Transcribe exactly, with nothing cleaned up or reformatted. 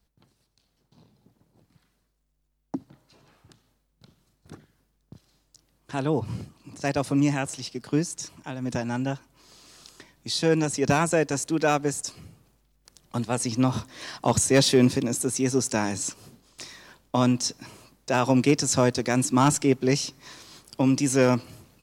Hallo, seid auch von mir herzlich gegrüßt, alle miteinander. Wie schön, dass ihr da seid, dass du da bist. Und was ich noch auch sehr schön finde, ist, dass Jesus da ist. Und darum geht es heute ganz maßgeblich, um diese